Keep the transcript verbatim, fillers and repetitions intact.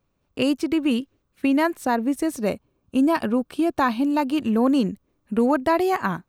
HDB finance services ᱨᱮ ᱤᱧᱟᱜ ᱨᱩᱠᱷᱣᱟᱹ ᱛᱟᱦᱮᱸᱱ ᱞᱟᱹᱜᱤᱛ ᱞᱳᱱ ᱤᱧ ᱨᱩᱣᱟᱹᱲ ᱫᱟᱲᱮᱭᱟᱜᱼᱟ ?